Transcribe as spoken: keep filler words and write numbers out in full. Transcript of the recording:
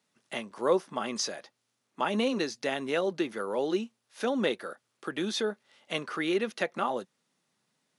and growth mindset. My name is Daniele Di Veroli, filmmaker, producer, and creative technologist.